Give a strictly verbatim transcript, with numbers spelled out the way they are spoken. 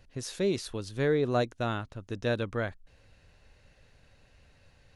His face was very like that of the dead Abrek.